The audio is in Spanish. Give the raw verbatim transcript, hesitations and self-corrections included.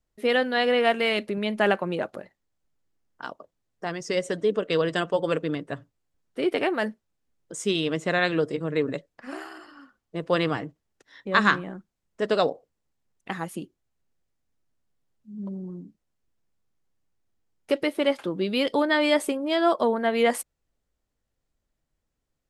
Prefiero no agregarle pimienta a la comida, pues. Ah, bueno. También soy de ese tipo porque igualito no puedo comer pimenta. ¿Sí? ¿Te cae mal? Sí, me cierra el gluten, es horrible. ¡Ah! Me pone mal. Dios Ajá, mío. te toca a vos. Ajá, sí. Mm. ¿Qué prefieres tú? ¿Vivir una vida sin miedo o una vida sin...